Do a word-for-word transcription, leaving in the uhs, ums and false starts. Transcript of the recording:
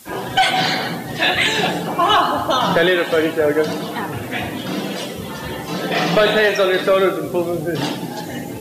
Can I leave it for you, Helga? Put hands on your shoulders and pull them in.